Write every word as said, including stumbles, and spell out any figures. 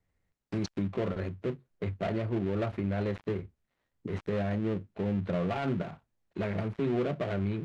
Sí, sí, correcto. España jugó la final este, este año contra Holanda. La gran figura para mí